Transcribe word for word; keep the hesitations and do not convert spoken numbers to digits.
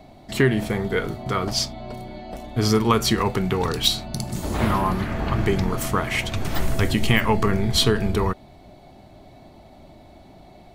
security thing that does is it lets you open doors. You know, I'm, I'm being refreshed. Like, you can't open certain doors